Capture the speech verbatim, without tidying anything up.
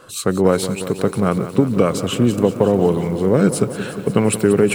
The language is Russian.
Согласен, что так надо. Тут да, сошлись два паровоза называется, потому что еврейчик